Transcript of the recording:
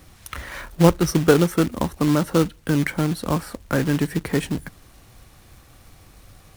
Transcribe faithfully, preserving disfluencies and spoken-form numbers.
What is the benefit of the method in terms of identification?